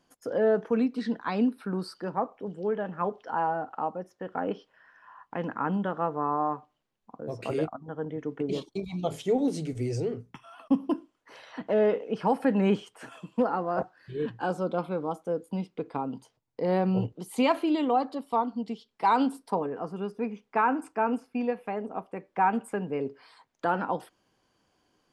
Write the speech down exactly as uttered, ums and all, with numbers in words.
äh, politischen Einfluss gehabt, obwohl dein Hauptarbeitsbereich ein anderer war als Okay. alle anderen, die du Ich bin bejetzt. die Mafiosi gewesen. Äh, ich hoffe nicht, aber Okay. also dafür warst du jetzt nicht bekannt. Ähm, sehr viele Leute fanden dich ganz toll. Also du hast wirklich ganz, ganz viele Fans auf der ganzen Welt. Dann auch